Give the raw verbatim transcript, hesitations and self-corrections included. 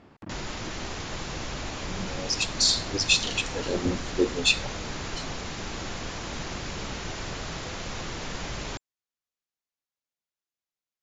Essas pessoas estão te pegando no fogo nas caras.